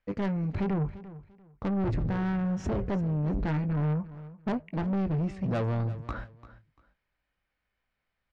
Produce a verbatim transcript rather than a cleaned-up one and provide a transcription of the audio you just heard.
sẽ càng thay đổi. Con người chúng ta sẽ cần những cái nó đấy, đam mê và hy sinh. Dạ vâng.